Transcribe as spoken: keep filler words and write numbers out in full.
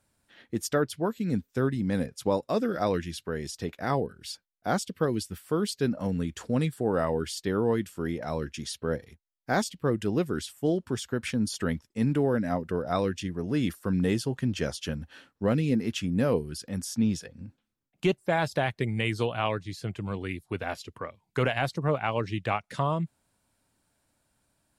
It starts working in thirty minutes, while other allergy sprays take hours. Astepro is the first and only twenty-four hour steroid-free allergy spray. Astepro delivers full prescription-strength indoor and outdoor allergy relief from nasal congestion, runny and itchy nose, and sneezing. Get fast-acting nasal allergy symptom relief with Astepro. Go to astepro allergy dot com